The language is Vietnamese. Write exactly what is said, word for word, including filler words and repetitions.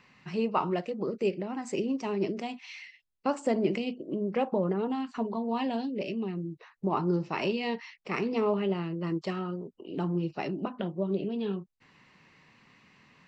Hy vọng là cái bữa tiệc đó nó sẽ khiến cho những cái phát sinh những cái trouble đó nó không có quá lớn để mà mọi người phải ờ, cãi nhau hay là làm cho đồng nghiệp phải bắt đầu quan điểm với nhau.